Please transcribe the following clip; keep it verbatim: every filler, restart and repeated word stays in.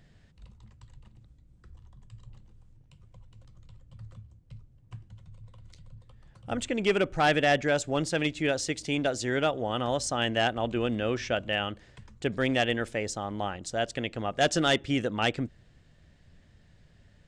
I'm just going to give it a private address, one seventy-two dot sixteen dot zero dot one. I'll assign that, and I'll do a no shutdown to bring that interface online. So that's going to come up. That's an I P that my computer